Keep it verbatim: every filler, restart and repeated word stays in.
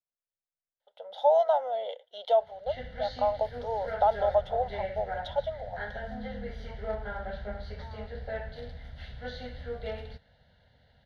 좀 서운함을 잊어보는 약간 것도 난 너가 좋은 방법을 찾은 것 같아.